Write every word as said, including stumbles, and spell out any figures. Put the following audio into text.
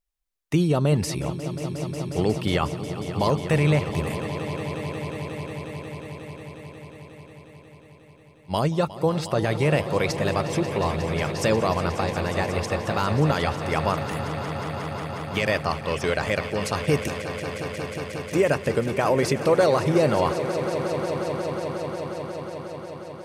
Tiia Mensio. Lukija Valtteri Lehtinen. Maija, Konsta ja Jere koristelevat suklaamunia seuraavana päivänä järjestettävää munajahtia varten. Jere tahtoo syödä herkkunsa heti. Tiedättekö, mikä olisi todella hienoa?